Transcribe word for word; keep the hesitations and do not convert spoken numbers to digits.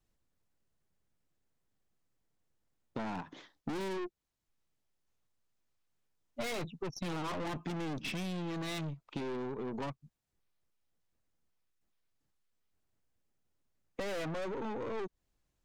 Tá. E é, tipo assim, uma, uma pimentinha, né? Porque eu, eu gosto. É, mas eu, eu-